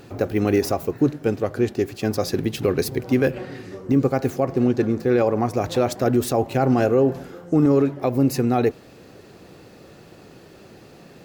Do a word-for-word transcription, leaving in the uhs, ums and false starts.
Primăriei s-a făcut pentru a crește eficiența serviciilor respective. Din păcate, foarte multe dintre ele au rămas la același stadiu sau chiar mai rău, uneori având semnale